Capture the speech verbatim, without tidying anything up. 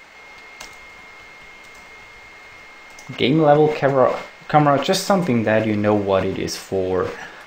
Game level camera, camera, just something that you know what it is for.